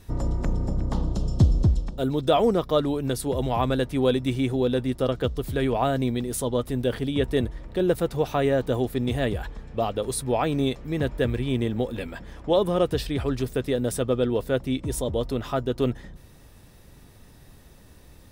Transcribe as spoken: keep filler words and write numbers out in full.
المدعون قالوا إن سوء معاملة والده هو الذي ترك الطفل يعاني من إصابات داخلية كلفته حياته في النهاية بعد أسبوعين من التمرين المؤلم. وأظهر تشريح الجثة أن سبب الوفاة إصابات حادة